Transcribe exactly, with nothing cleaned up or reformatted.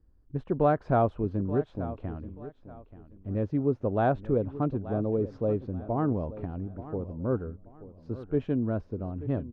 Mister Black's house was in Richland County, and as he was the last who had hunted runaway slaves in Barnwell County before the murder, suspicion rested on him.